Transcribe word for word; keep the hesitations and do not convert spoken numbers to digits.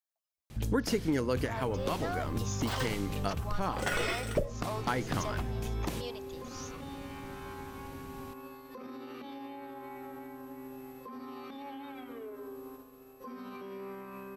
We're taking a look at how a bubblegum became a pop icon.